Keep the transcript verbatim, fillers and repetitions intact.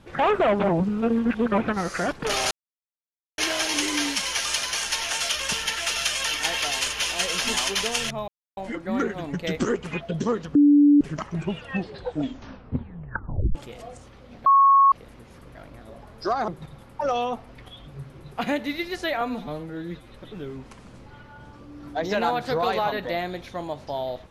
Cosa vuoi? Non sono certo. We're going home. We're going home, okay? Kids. We're going home. Drive. Hello. Did you just say I'm hungry? Hello. I said you know I'm I took a lot of damage from a fall.